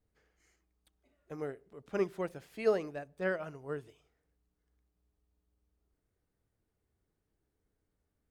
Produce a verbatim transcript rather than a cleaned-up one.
And we're, we're putting forth a feeling that they're unworthy.